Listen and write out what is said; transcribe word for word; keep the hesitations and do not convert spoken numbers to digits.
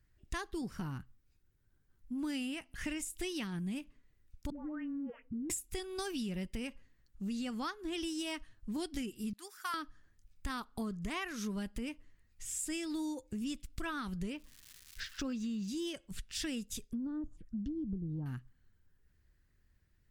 та духа. Ми, християни, повинні істинно вірити в Євангеліє води і духа та одержувати силу від правди, що її вчить нас Біблія.